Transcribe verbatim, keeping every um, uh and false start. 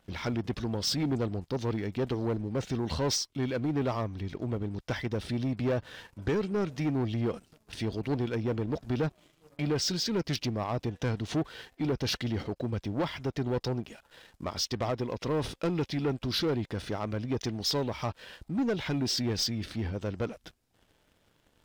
الحل الدبلوماسي من المنتظر أن يدعو الممثل الخاص للأمين العام للأمم المتحدة في ليبيا برناردينو ليون في غضون الأيام المقبلة إلى سلسلة اجتماعات تهدف إلى تشكيل حكومة وحدة وطنية مع استبعاد الأطراف التي لن تشارك في عملية المصالحة من الحل السياسي في هذا البلد.